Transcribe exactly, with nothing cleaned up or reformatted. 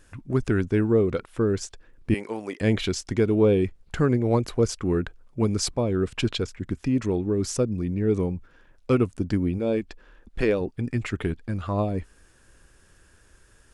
Whither they rode at first, being only anxious to get away, turning once westward, when the spire of Chichester Cathedral rose suddenly near them, out of the dewy night, pale and intricate and high.